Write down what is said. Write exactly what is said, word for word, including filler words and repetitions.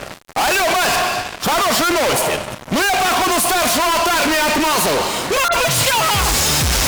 Алло, мать, хорошие новости. Ну я, походу, старшего от армии отмазал.